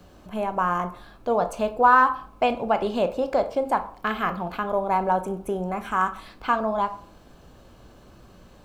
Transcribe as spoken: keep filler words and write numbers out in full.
พยาบาลตรวจเช็คว่าเป็นอุบัติเหตุที่เกิดขึ้นจากอาหารของทางโรงแรมเราจริงๆนะคะทางโรงแรม